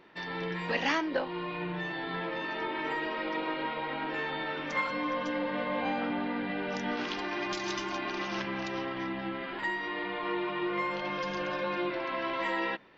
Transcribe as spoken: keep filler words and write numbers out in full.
Guerrando.